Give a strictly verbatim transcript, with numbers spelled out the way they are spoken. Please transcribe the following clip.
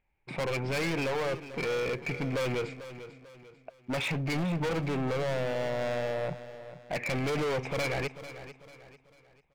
اتفرج زي اللي هو في بيكي بلايندرز. ما شدنيش برضه اللي هو اكمله واتفرج عليه.